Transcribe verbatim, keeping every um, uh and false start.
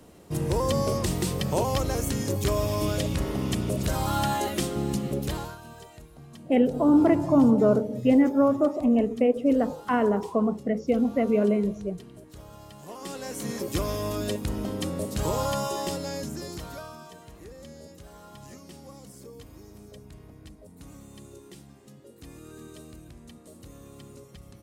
Oh, all I see is joy. Joy, joy. El hombre cóndor tiene rotos en el pecho y las alas como expresiones de violencia. All I see is joy. All I see is joy. Yeah, you are so good.